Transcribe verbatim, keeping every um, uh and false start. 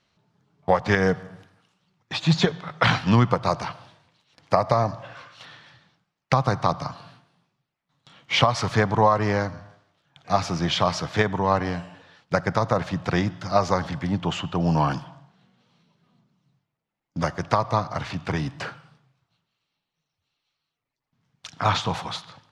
Poate, știți ce? Nu uit pe tata. Tata, tata e tata. șase februarie, astăzi e șase februarie, dacă tata ar fi trăit, azi ar fi plinit o sută unu ani. Dacă tata ar fi trăit. Asta a fost.